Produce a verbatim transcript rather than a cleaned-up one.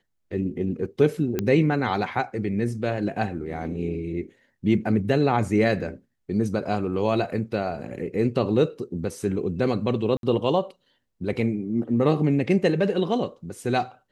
ال- ال- الطفل دايما على حق بالنسبه لاهله، يعني بيبقى متدلع زياده بالنسبه لاهله، اللي هو لا انت انت غلطت، بس اللي قدامك برضو رد الغلط، لكن م- رغم انك انت اللي بادئ الغلط، بس لا